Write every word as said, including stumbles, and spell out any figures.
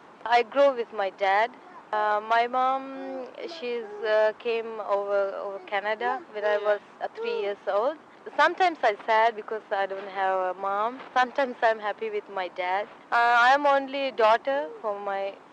I grew with my dad. Uh, my mom, she's uh, came over, over Canada when I was uh, three years old. Sometimes I'm sad because I don't have a mom. Sometimes I'm happy with my dad. Uh, I'm only daughter for my